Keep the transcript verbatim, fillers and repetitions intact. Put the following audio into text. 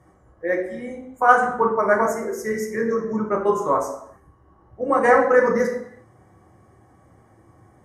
é, que fazem Ponte Paranaguá ser, ser esse grande orgulho para todos nós. Uma ganhar um prêmio desse